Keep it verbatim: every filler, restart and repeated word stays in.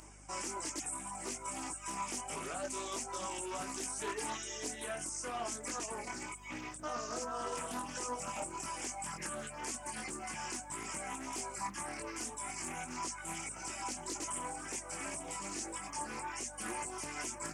But I don't know what to say, yes or no. Oh,